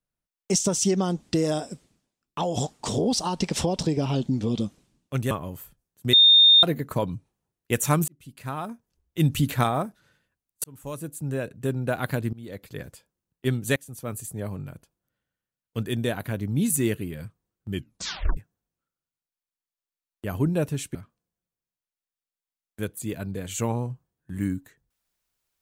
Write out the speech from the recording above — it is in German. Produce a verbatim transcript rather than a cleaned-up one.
ist das jemand, der auch großartige Vorträge halten würde. Und ja, auf. Ist mir gerade gekommen. Jetzt haben sie Picard in Picard zum Vorsitzenden der Akademie erklärt. Im sechsundzwanzigsten Jahrhundert. Und in der Akademie-Serie mit Jahrhunderte später wird sie an der Jean-Luc